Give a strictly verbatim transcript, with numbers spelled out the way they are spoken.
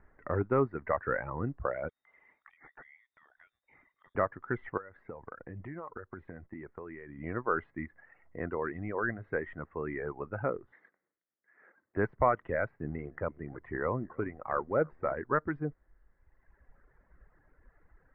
are those of Doctor Alan Pratt, Doctor Christopher F. Silver, and do not represent the affiliated universities and or any organization affiliated with the host. This podcast and the accompanying material, including our website, represents